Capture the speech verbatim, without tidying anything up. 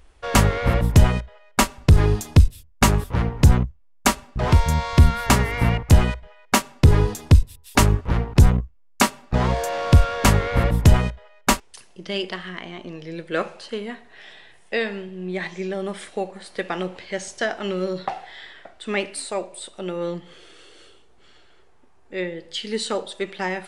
I dag der har jeg en lille vlog til jer. Øhm, jeg har lige lavet noget frokost. Det er bare noget pasta og noget tomatsauce og noget øh, chilisauce. Vi plejer